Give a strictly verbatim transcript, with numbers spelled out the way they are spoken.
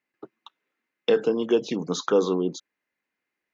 Это негативно сказывается